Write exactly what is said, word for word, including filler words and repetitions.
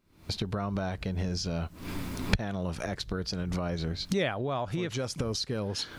Mister Brownback and his uh, panel of experts and advisors. Yeah, well, he for just those skills.